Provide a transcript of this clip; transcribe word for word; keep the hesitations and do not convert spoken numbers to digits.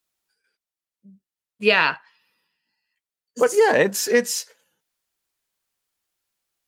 Yeah. But yeah, it's, it's,